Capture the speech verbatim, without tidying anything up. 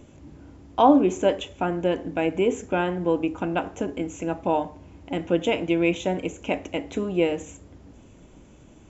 all research funded by this grant will be conducted in Singapore and project duration is capped at two years